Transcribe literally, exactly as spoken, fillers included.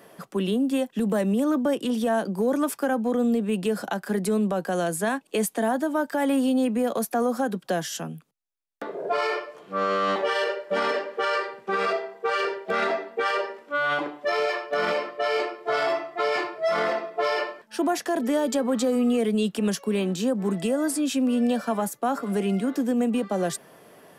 Пулинде Любомилова Илья Горлов карабурынны бегех аккордеон бакалаза эстрада вокале енебе осталоха дупташшон. Шубашкарды ажабожа юнеріне икимеш куленже бургелызын жемгенне хаваспах верендю тыдымебе палаш.